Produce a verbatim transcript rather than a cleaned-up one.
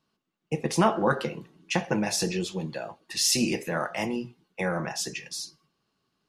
If it's not working, check the Messages window to see if there are any error messages.